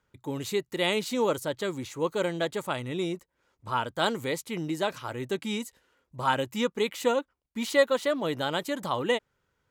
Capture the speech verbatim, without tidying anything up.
एकुणशे त्र्यायशीं वर्साच्या विश्वकरंडाचे फायनलींत भारतान वेस्ट इंडिजाक हारयतकीच भारतीय प्रेक्षक पिशे कशे मैदानाचेर धांवले.